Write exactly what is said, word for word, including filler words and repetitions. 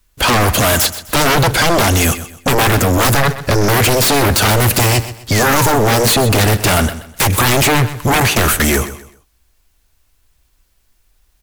Power plants, they will depend on you. No matter the weather, emergency, or time of day, you're the ones who get it done. At Grainger, we're here for you.